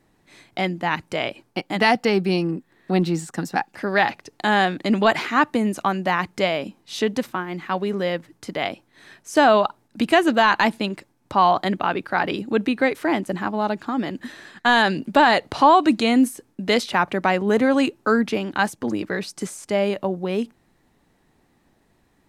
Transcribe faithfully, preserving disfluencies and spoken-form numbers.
and that day. And that day being when Jesus comes back. Correct. Um, and what happens on that day should define how we live today. So because of that, I think Paul and Bobby Crotty would be great friends and have a lot in common. Um, but Paul begins this chapter by literally urging us believers to stay awake